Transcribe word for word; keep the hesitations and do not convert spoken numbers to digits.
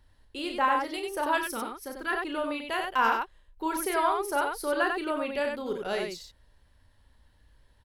ई दार्जिलिंग शहरसँ सत्रह किलोमीटर आ कुर्सेओङसँ सोलह किलोमीटर दूर अछि।